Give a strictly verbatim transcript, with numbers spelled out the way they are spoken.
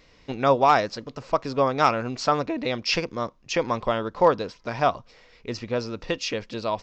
don't know why. It's like, what the fuck is going on? I don't sound like a damn chipmunk, chipmunk when I record this. What the hell? It's because of the pitch shift is all